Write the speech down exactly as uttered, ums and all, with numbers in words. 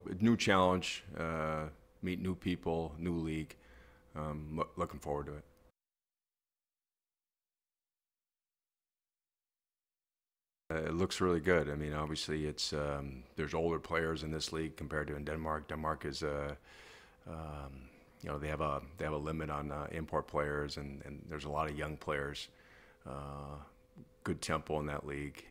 New challenge, uh, meet new people, new league. Um, lo- looking forward to it. Uh, it looks really good. I mean, obviously, it's um, there's older players in this league compared to in Denmark. Denmark is a uh, um, you know, they have a they have a limit on uh, import players, and, and there's a lot of young players. Uh, good tempo in that league.